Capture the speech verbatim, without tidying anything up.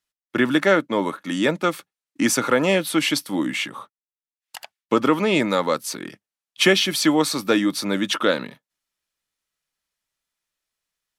привлекают новых клиентов и сохраняют существующих. Подрывные инновации чаще всего создаются новичками.